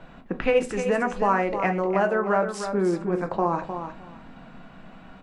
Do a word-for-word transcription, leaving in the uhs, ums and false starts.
The paste is then applied and the leather rubbed smooth with a cloth.